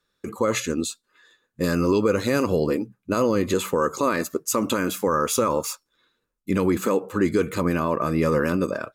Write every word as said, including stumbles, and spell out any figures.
questions and a little bit of hand-holding, not only just for our clients, but sometimes for ourselves, you know, we felt pretty good coming out on the other end of that.